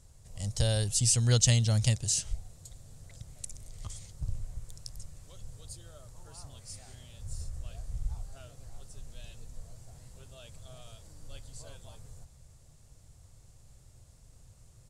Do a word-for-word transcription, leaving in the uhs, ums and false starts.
and to see some real change on campus. What, what's your uh, personal experience like? How, what's it been with like, uh, like you said, like